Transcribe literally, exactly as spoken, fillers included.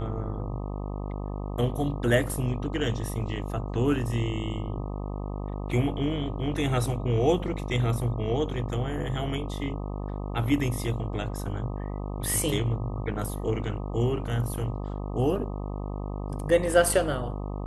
é um complexo muito grande, assim, de fatores e que um, um, um tem relação com o outro, que tem relação com o outro, então é realmente a vida em si é complexa, né? O sistema Sim. organ, organ, organizacional.